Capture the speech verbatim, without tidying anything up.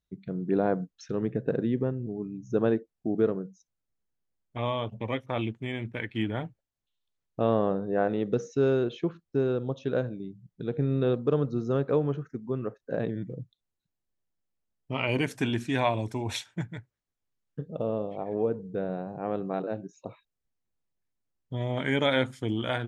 كان بيلعب سيراميكا تقريبا والزمالك وبيراميدز. اه، اتفرجت على الاثنين انت اكيد، ها؟ اه يعني بس شفت ماتش الاهلي، لكن بيراميدز والزمالك اول ما شفت الجون رحت قايم بقى. عرفت اللي فيها على طول. اه عواد عمل مع الاهلي الصح. اه، ايه رأيك في الاهلي